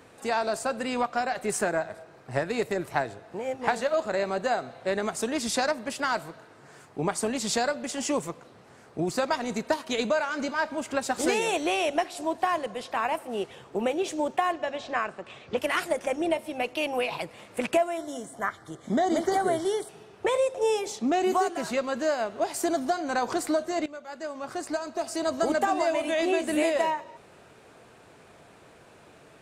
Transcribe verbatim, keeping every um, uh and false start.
على صدري وقرأت السرائر، هذه ثالث حاجة. حاجة أخرى يا مدام، أنا ما حصليش الشرف باش نعرفك وما حصليش الشرف باش نشوفك، وسامحني انت تحكي عباره عندي معك مشكله شخصيه. ليه ليه ماكش مطالب باش تعرفني ومانيش مطالبه باش نعرفك، لكن احنا تلمينا في مكان واحد في الكواليس نحكي. من الكواليس ما ريتنيش ما ريتكش يا مدام، واحسن الظن راهو خصله تاري ما بعدهما خصله ان تحسن الظن بالله وبعباد الله.